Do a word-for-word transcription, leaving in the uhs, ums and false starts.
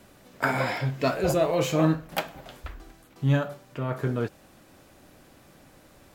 Ah, da ist er auch schon. Hier, da könnt ihr euch